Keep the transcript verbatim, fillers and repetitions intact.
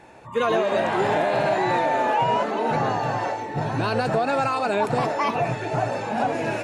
ना ना दोनों बराबर है तो